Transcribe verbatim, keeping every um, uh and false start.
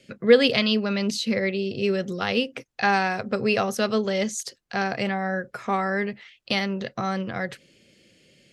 really any women's charity you would like. Uh, but we also have a list uh, in our card and on our